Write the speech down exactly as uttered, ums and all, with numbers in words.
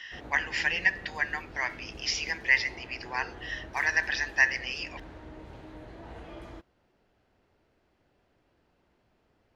Quan l'oferent actua en nom propi i siga empresa individual, haurà de presentar D N I o